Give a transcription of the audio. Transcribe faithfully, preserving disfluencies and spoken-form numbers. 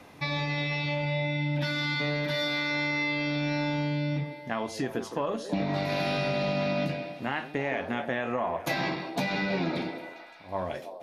Now we'll see if it's close. Not bad, not bad at all. All right.